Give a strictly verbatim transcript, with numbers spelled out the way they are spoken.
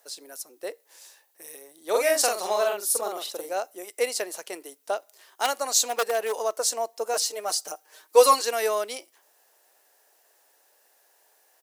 私皆さんで、えー、預言者の共柄の妻の一人がエリシャに叫んでいった。あなたのしもべである私の夫が死にました。ご存知のように